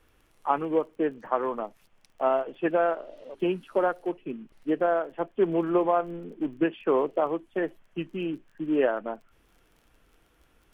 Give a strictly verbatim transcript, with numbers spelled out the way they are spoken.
আনুগত্যের ধারণা, সেটা চেঞ্জ করা কঠিন। যেটা সবচেয়ে মূল্যবান উদ্দেশ্য তা হচ্ছে স্থিতি ফিরিয়ে আনা।